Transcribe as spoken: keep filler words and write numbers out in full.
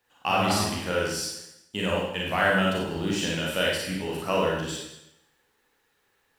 Obviously, because, you know, environmental pollution affects people of color just